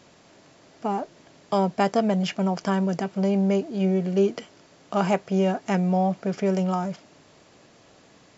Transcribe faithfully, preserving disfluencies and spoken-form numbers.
but a better management of time will definitely make you lead a happier and more fulfilling life